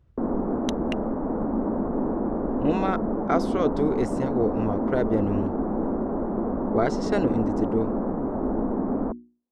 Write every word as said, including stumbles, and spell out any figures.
Nwoma asorɔtoo esia wɔ nwomakorabea no mu. Wɔahyehyɛ no ntete do.